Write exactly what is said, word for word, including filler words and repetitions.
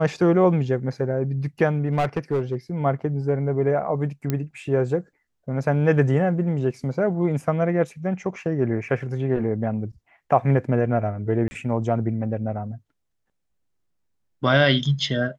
Başta öyle olmayacak mesela. Bir dükkan, bir market göreceksin. Marketin üzerinde böyle abidik gübidik bir şey yazacak. Sonra sen ne dediğini bilmeyeceksin mesela. Bu insanlara gerçekten çok şey geliyor. Şaşırtıcı geliyor bir anda. Tahmin etmelerine rağmen. Böyle bir şeyin olacağını bilmelerine rağmen. Bayağı ilginç ya.